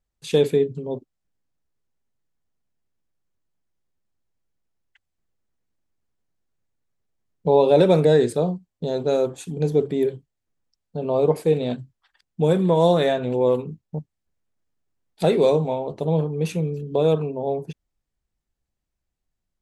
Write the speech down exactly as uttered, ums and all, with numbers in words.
شايف ايه الموضوع؟ هو غالبا جاي صح؟ يعني ده بش- بنسبة كبيرة. لأنه هيروح فين يعني؟ مهم اه يعني هو. أيوه اه، ما هو طالما مشي من بايرن هو مفيش.